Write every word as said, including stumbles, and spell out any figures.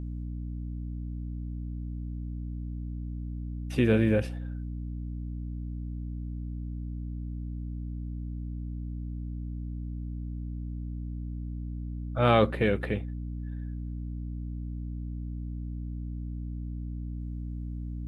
Dices, dices. Ah, ok, ok.